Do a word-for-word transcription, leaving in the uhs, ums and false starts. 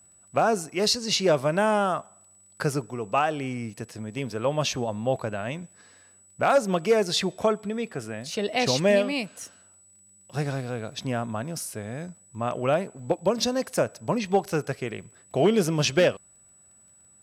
ואז יש איזושהי הבנה כזו גלובלית, אתם יודעים, זה לא משהו עמוק עדיין, ואז מגיע איזשהו קול פנימי כזה, של אש שאומר, פנימית. רגע, רגע, רגע, שנייה, מה אני עושה? מה, אולי, בוא, בוא נשנה קצת, בוא נשבור קצת את הכלים. קוראים לזה משבר.